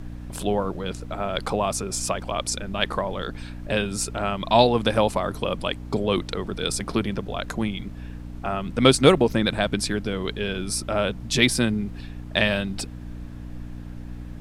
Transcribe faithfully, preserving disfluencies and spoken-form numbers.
floor with uh, Colossus, Cyclops, and Nightcrawler as um, all of the Hellfire Club like gloat over this, including the Black Queen. Um, the most notable thing that happens here, though, is uh, Jason and